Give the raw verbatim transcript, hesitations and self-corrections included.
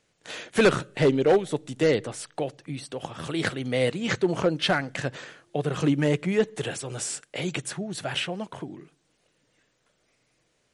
Vielleicht haben wir auch so die Idee, dass Gott uns doch ein bisschen mehr Reichtum schenken könnte oder ein bisschen mehr Güter. So ein eigenes Haus wäre schon noch cool.